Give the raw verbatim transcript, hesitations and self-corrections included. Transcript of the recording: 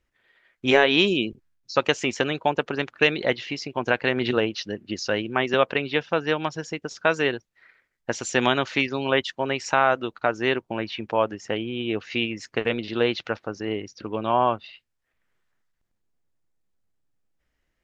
E aí, só que assim, você não encontra, por exemplo, creme, é difícil encontrar creme de leite da- disso aí, mas eu aprendi a fazer umas receitas caseiras. Essa semana eu fiz um leite condensado caseiro com leite em pó desse aí, eu fiz creme de leite para fazer estrogonofe.